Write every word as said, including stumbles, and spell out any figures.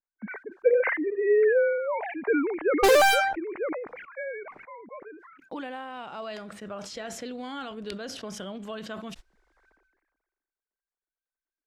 Oh là là, ah ouais, donc c'est parti assez loin, alors que de base, tu pensais vraiment pouvoir les faire confiance.